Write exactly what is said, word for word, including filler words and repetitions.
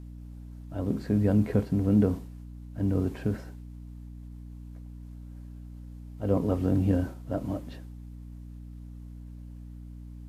I look through the uncurtained window and know the truth. I don't love living here that much.